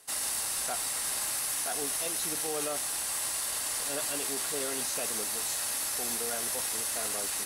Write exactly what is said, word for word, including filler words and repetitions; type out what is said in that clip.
That, that will empty the boiler and, and it will clear any sediment that's formed around the bottom of the foundation.